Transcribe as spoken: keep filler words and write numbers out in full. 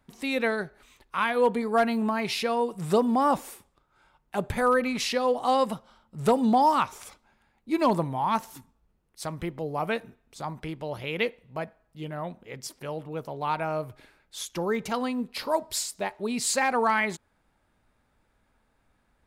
Theater, I will be running my show, The Muff, a parody show of The Moth. You know The Moth. Some people love it. Some people hate it. But, you know, it's filled with a lot of storytelling tropes that we satirize.